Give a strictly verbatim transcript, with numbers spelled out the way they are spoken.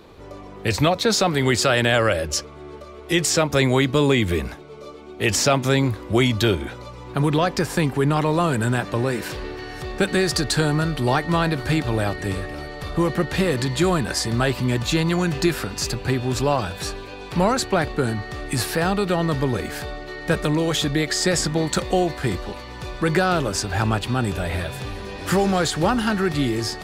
It's not just something we say in our ads. It's something we believe in. It's something we do. And would like to think we're not alone in that belief. That there's determined, like-minded people out there who are prepared to join us in making a genuine difference to people's lives. Maurice Blackburn is founded on the belief that the law should be accessible to all people, regardless of how much money they have. For almost one hundred years,